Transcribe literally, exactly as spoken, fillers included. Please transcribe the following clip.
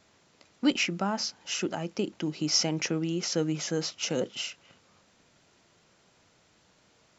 which bus should I take to His Sanctuary Services Church